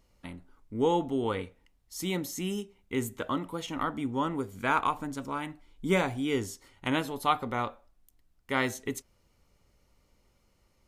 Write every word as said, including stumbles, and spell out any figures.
Whoa, boy. C M C is the unquestioned R B one with that offensive line? Yeah, he is. And as we'll talk about, guys, it's